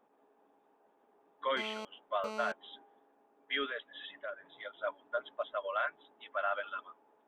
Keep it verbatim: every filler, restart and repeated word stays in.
Coixos, baldats, viudes necessitades i els abundants passavolants hi paraven la mà.